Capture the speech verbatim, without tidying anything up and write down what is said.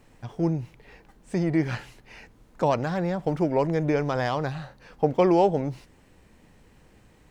คุณสี่เดือนก่อนหน้านี้ผมถูกลดเงินเดือนมาแล้วนะผมก็รู้ว่าผม